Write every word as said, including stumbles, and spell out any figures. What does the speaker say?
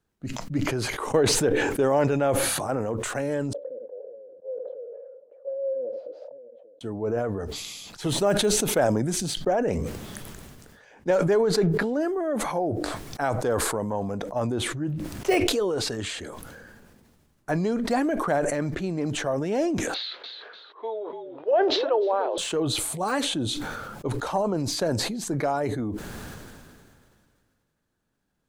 Because, of course, there, there aren't enough, I don't know, trans or whatever. So it's not just the family. This is spreading. Now, there was a glimmer of hope out there for a moment on this ridiculous issue. A New Democrat M P named Charlie Angus, who once in a while shows flashes of common sense. He's the guy who